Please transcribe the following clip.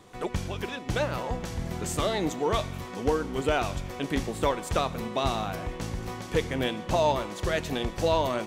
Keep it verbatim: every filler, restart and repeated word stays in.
Don't plug it in now. The signs were up, the word was out, and people started stopping by, picking and pawing, scratching and clawing.